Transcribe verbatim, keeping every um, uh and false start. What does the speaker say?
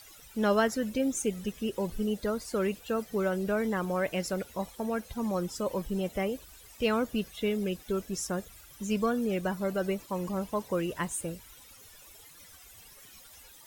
নৱাজুদ্দিন ছিদ্দিকী অভিনীত চৰিত্ৰ পুৰন্দৰ নামৰ এজন অসমৰ্থ মঞ্চ অভিনেতাই তেওঁৰ পিতৃৰ মৃত্যুৰ পিছত জীৱন নিৰ্বাহৰ বাবে সংঘৰ্ষ কৰি আছে।